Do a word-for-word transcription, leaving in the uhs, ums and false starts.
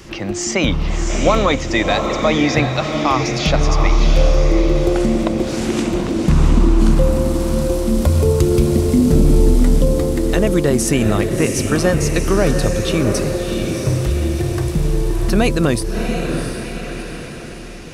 can see. One way to do that is by using a fast shutter speed. An everyday scene like this presents a great opportunity. To make the most